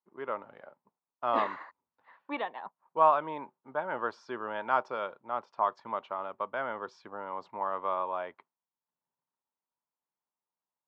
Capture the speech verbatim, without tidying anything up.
we don't know yet. Um, we don't know. Well, I mean, Batman versus Superman. Not to not to talk too much on it, but Batman versus Superman was more of a like